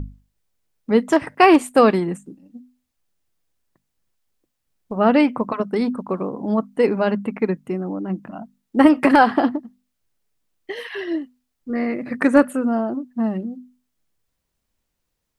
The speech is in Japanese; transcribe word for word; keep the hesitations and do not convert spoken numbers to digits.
めっちゃ深いストーリーですね。悪い心といい心を持って生まれてくるっていうのもなんか、なんかね、複雑な、はい。